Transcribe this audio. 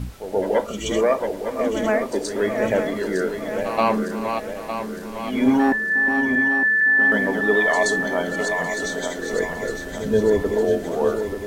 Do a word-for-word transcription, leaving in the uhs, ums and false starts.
Well, welcome, Sheila. It's great to have you here. Um, you bring a really awesome time in this country, right? In the middle of the Cold War.